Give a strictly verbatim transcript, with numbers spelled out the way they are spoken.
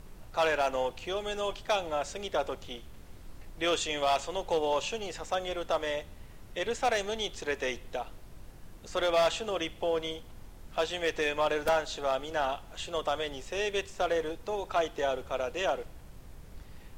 彼らの清めの期間が過ぎたとき、両親はその子を主に捧げるためエルサレムに連れて行った。それは主の律法に、初めて生まれる男子は皆主のために性別されると書いてあるからである。